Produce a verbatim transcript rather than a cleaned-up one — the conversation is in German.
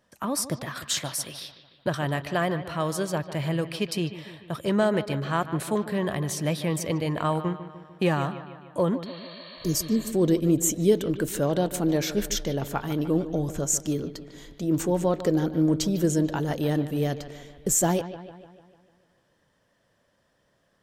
Ausgedacht, schloss ich. Nach einer kleinen Pause sagte Hello Kitty, noch immer mit dem harten Funkeln eines Lächelns in den Augen: Ja, und? Das Buch wurde initiiert und gefördert von der Schriftstellervereinigung Authors Guild. Die im Vorwort genannten Motive sind aller Ehren wert. Es sei